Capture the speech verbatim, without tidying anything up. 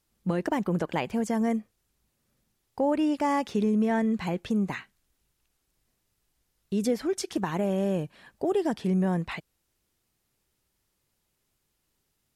Mời các bạn cùng đọc lại theo 장은 꼬리가 길면 밟힌다. 이제 솔직히 말해. 꼬리가 길면 발...